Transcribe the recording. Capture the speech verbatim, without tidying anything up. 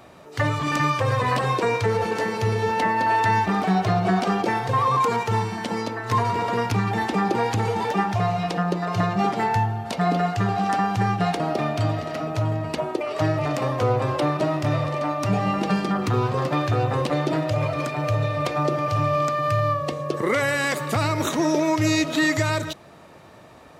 ریختم خونی جگر